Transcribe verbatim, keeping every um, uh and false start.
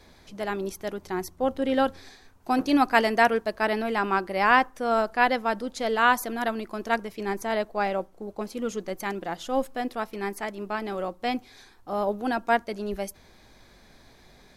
și de la Ministerul Transporturilor. Continuă calendarul pe care noi l-am agreat, care va duce la semnarea unui contract de finanțare cu, Aerop- cu Consiliul Județean Brașov pentru a finanța din bani europeni o bună parte din investiții.